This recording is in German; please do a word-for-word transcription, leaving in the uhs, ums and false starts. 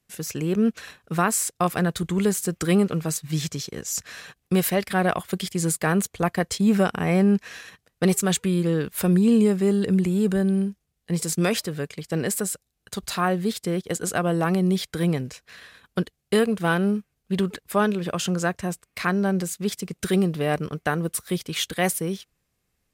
fürs Leben, was auf einer To-Do-Liste dringend und was wichtig ist. Mir fällt gerade auch wirklich dieses ganz Plakative ein, wenn ich zum Beispiel Familie will im Leben, wenn ich das möchte wirklich, dann ist das total wichtig, es ist aber lange nicht dringend. Und irgendwann, wie du vorhin, glaube ich, auch schon gesagt hast, kann dann das Wichtige dringend werden und dann wird es richtig stressig,